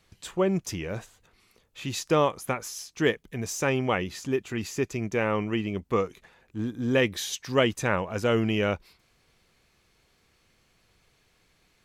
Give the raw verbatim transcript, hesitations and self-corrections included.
twentieth, she starts that strip in the same way. She's literally sitting down, reading a book, l- legs straight out, as only a